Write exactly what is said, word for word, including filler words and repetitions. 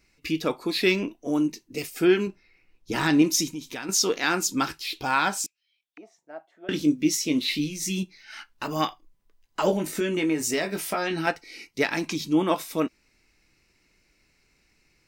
Peter Cushing. Und der Film, ja, nimmt sich nicht ganz so ernst, macht Spaß, ist natürlich ein bisschen cheesy, aber auch ein Film, der mir sehr gefallen hat, der eigentlich nur noch von